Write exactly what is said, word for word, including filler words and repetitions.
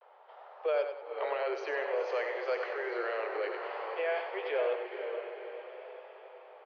But I'm gonna have the steering wheel so I can just like cruise around and be like, yeah, we gel it.